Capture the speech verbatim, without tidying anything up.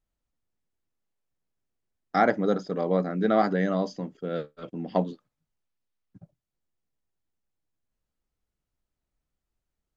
عارف مدارس الرهبات، عندنا واحدة هنا أصلا في في المحافظة.